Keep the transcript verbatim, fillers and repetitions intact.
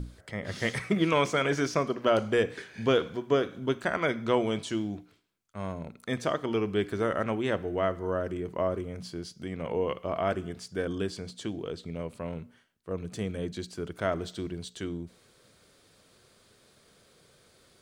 I can't, I can't, you know what I'm saying? It's just something about that. But, but, but, but kind of go into, um, and talk a little bit, because I, I know we have a wide variety of audiences, you know, or an audience that listens to us, you know, from, from the teenagers to the college students to